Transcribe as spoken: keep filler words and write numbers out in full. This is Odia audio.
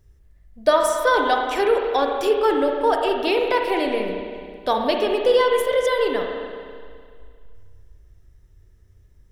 ଦଶ ଲକ୍ଷରୁ ଅଧିକ ଲୋକ ଏ ଗେମ୍‌ଟା ଖେଳିଲେଣି। ତମେ କେମିତି ୟା ବିଷୟରେ ଜାଣିନ?